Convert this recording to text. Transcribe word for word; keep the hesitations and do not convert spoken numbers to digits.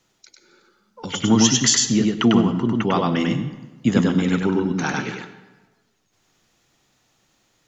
Els músics hi actuen puntualment i de manera voluntària.